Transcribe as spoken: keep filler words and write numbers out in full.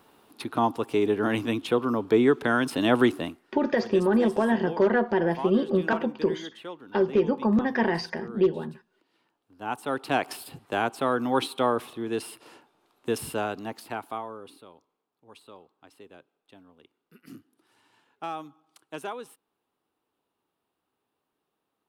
too complicated or anything. Children, obey your parents in everything. Pur testimoni al qual es recorre per definir un cap obtús. El té dur com una carrasca, diuen. That's our text. That's our North Star through this this uh, next half hour or so. Or so, I say that generally. um, as I was